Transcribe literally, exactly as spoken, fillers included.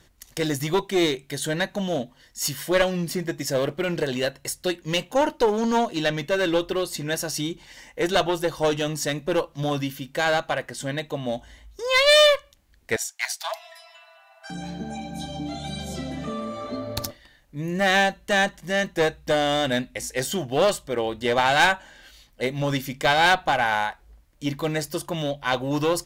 que les digo que, que suena como si fuera un sintetizador, pero en realidad estoy, me corto uno y la mitad del otro, si no es así. Es la voz de Ho Young-seng, pero modificada para que suene como, ¿qué es esto? Es, es su voz, pero llevada, eh, modificada para ir con estos como agudos